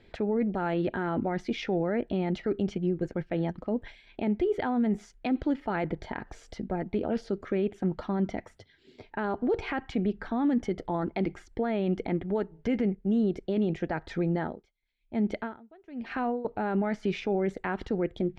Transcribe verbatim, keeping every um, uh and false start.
toured by uh, Marcy Shore and her interview with Rafayenko. And these elements amplify the text, but they also create some context. Uh, what had to be commented on and explained, and what didn't need any introductory note? And uh, I'm wondering how uh, Marcy Shore's afterward can